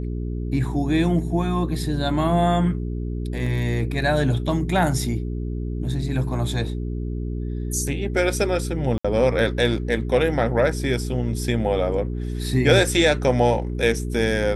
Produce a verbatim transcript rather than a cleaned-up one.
y jugué un juego que se llamaba, eh, que era de los Tom Clancy. No sé si los conoces. Sí, pero ese no es simulador. El, el, el Colin McRae sí es un simulador. Yo Sí, decía como este